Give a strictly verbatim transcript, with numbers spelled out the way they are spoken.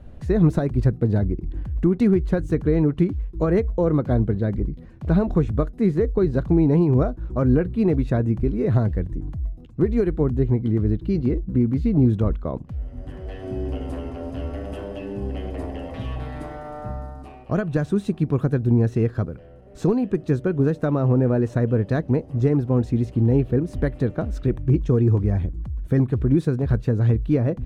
से हमसाये की छत पर जा गिरी। टूटी हुई छत से क्रेन उठी और एक और मकान पर जा गिरी। तहम खुशबख्ती से कोई जख्मी नहीं हुआ और लड़की ने भी शादी के लिए हाँ कर दी। वीडियो रिपोर्ट देखने के लिए विजिट कीजिए B B C news dot com. और अब जासूसी की पुरखतर दुनिया से एक खबर। सोनी पिक्चर्स पर गुज़श्ता माह होने वाले साइबर अटैक में जेम्स बॉन्ड सीरीज की नई फिल्म स्पेक्टर का स्क्रिप्ट भी चोरी हो गया है। फिल्म के प्रोड्यूसर्स ने खदशा जाहिर किया है